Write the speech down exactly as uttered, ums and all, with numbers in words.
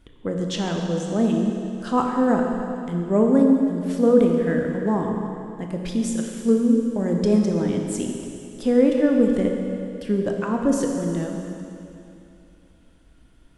where the child was laying, caught her up, and rolling and floating her along like a piece of flue or a dandelion seed, carried her with it through the opposite window